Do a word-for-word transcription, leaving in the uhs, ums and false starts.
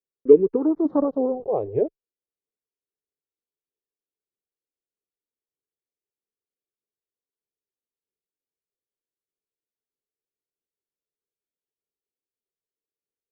너무 떨어져 살아서 그런 거 아니야?